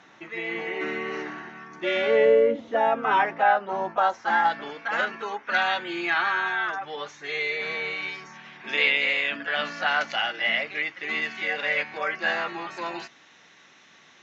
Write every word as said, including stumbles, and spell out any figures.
Deixa marca no passado, tanto pra mim a vocês. Lembranças alegres e tristes recordamos com